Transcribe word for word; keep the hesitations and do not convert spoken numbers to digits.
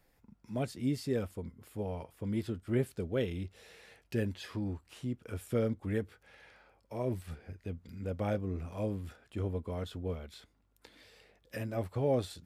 much easier for for for me to drift away than to keep a firm grip of the the Bible, of Jehovah God's words. And of course,